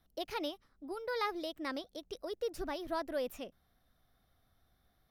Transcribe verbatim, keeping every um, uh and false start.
এখানে গুন্ডোলাভ লেক নামে একটি ঐতিহ্যবাহী হ্রদ রয়েছে।